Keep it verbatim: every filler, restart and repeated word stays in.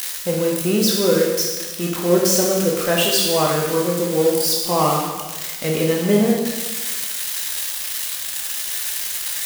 And with these words, he poured some of the precious water over the wolf's paw, and in a minute